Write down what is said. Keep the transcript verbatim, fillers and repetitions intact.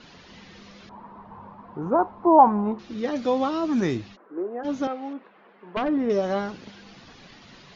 Запомни, я главный. Меня зовут Валера.